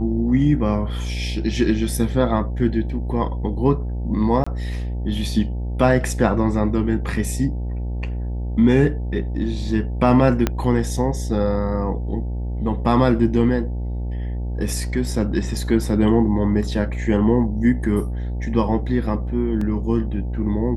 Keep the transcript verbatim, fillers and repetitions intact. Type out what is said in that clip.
Oui, bah, je, je- je sais faire un peu de tout, quoi. En gros, moi, je suis pas expert dans un domaine précis, mais j'ai pas mal de connaissances euh, en- dans pas mal de domaines. Est-ce que ça, c'est ce que ça demande mon métier actuellement, vu que tu dois remplir un peu le rôle de tout le monde?